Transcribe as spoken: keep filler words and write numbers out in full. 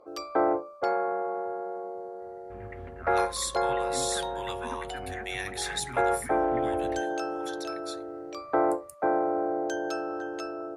Los Olas Boulevard can be accessed by the Ford Lauderdale water taxi.